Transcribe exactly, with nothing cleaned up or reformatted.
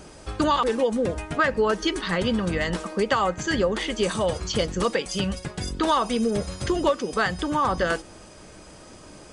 冬奥会落幕，外国金牌运动员回到自由世界后谴责北京。冬奥闭幕，中国主办冬奥的